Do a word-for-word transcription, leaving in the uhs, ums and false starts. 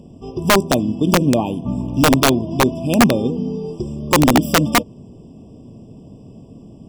vô tận của nhân loại lần đầu được hé mở. Cùng những phân tích